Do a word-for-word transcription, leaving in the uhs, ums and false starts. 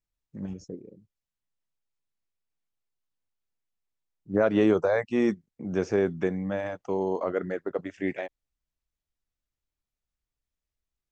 नहीं सही है। यार यही होता है कि जैसे दिन में तो अगर मेरे पे कभी फ्री टाइम।